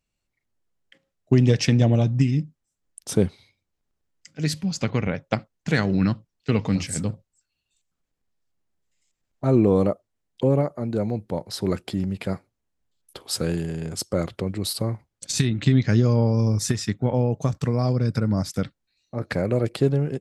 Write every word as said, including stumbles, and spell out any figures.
Quindi accendiamo la D? Sì. Risposta corretta. tre a uno. Te lo concedo. Grazie. Allora, ora andiamo un po' sulla chimica. Tu sei esperto, giusto? Sì, in chimica io sì, sì, ho quattro lauree e tre master. Ok, allora chiedimi,